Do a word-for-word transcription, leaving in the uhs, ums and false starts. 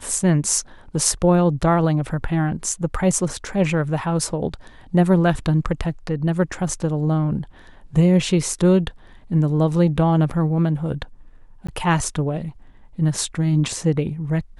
since, the spoiled darling of her parents, the priceless treasure of the household, never left unprotected, never trusted alone, there she stood in the lovely dawn of her womanhood, a castaway in a strange city, wrecked